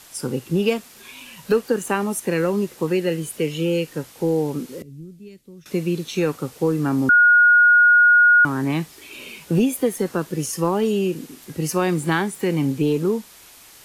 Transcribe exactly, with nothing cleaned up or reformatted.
svoje knjige. Doktor Samo Skralovnik, povedali ste že, kako ljudje to številčijo, kako imamo ne. Vi ste se pa pri, svoji, pri svojem znanstvenem delu